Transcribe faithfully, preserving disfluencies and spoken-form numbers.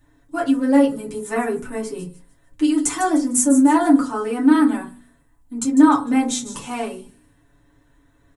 What you relate may be very pretty, but you tell it in so melancholy a manner, and do not mention Kay.